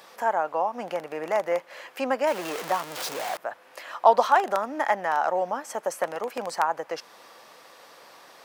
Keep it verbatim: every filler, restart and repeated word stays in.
تراجع من جانب بلاده في مجال دعم كييف. أوضح أيضا أن روما ستستمر في مساعدة